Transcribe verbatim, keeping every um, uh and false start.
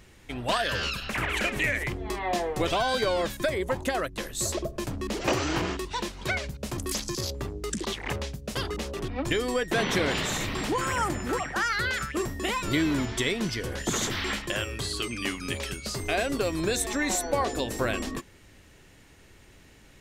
Wild today with all your favorite characters. New adventures. New dangers. And some new knickers. And a mystery sparkle friend.